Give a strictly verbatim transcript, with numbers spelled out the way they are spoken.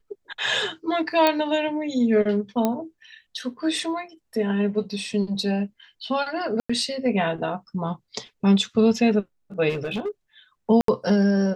Makarnalarımı yiyorum falan. Çok hoşuma gitti yani bu düşünce. Sonra böyle şey de geldi aklıma. Ben çikolataya da bayılırım. O e,